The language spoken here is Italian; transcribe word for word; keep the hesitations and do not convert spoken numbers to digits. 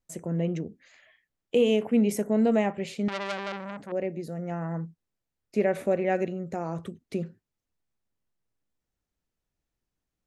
seconda in giù. E quindi secondo me, a prescindere dall'allenatore, bisogna tirar fuori la grinta a tutti.